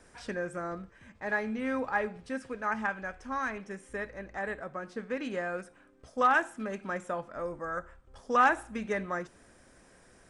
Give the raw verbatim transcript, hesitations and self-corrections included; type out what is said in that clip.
perfectionism, and I knew I just would not have enough time to sit and edit a bunch of videos, plus make myself over, plus begin my